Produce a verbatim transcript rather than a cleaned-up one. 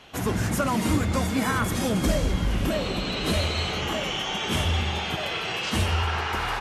Så dan doe ik toch niet haast om.